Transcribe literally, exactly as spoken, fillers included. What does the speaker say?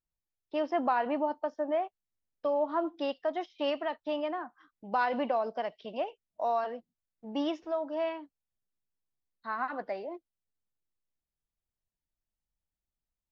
कि उसे बारबी बहुत पसंद है, तो हम केक का जो शेप रखेंगे ना, बारबी डॉल का रखेंगे। और बीस लोग हैं। हाँ हाँ, बताइए।